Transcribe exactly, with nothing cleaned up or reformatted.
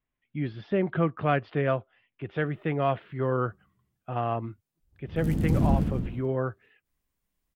use the same code Clydesdale, gets everything off your um, gets everything off of your